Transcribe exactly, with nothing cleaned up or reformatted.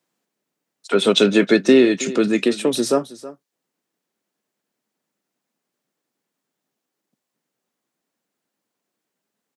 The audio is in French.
Tu vas sur ChatGPT et tu poses des questions, c'est ça?